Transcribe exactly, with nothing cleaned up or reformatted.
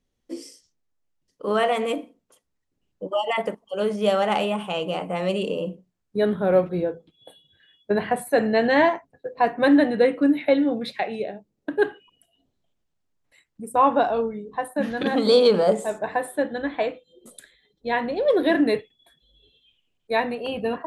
ولا نت، ولا تكنولوجيا، ولا اي حاجة، هتعملي ايه؟ يا نهار ابيض، ده انا حاسه ان انا هتمنى ان ده يكون حلم ومش حقيقه. دي صعبه قوي، حاسه ان انا ليه بس؟ هبقى حاسه ان انا حياتي يعني ايه من غير نت؟ يعني ايه ده؟ انا